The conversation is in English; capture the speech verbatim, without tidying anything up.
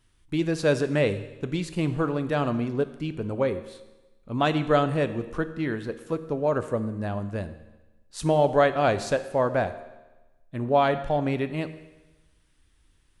Be this as it may, the beast came hurtling down on me lip deep in the waves. A mighty brown head with pricked ears that flicked the water from them now and then. Small bright eyes set far back, and wide palmated antlers.